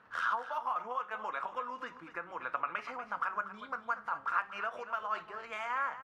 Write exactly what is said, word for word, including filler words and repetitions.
เขาก็ขอโทษกันหมดเลยเขาก็รู้สึกผิดกันหมดเลยแต่มันไม่ใช่วันสำคัญวันนี้มันวันสำคัญไงแล้วคนมารออีกเยอะแยะ